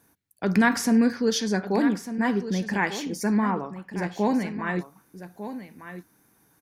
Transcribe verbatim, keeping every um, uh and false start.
Однак самих лише законів, навіть найкращих, замало. Закони мають... Закони мають